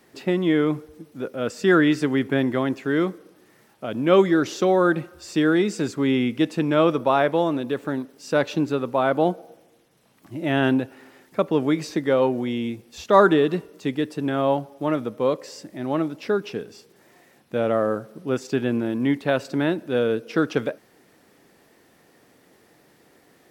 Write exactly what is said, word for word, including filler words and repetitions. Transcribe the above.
Continue the uh, series that we've been going through, uh, Know Your Sword series, as we get to know the Bible and the different sections of the Bible. And a couple of weeks ago, we started to get to know one of the books and one of the churches that are listed in the New Testament, the church of